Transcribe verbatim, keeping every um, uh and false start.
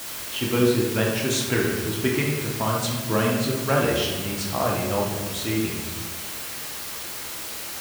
Chibota's adventurous spirit was beginning to find some grains of relish in these highly novel proceedings.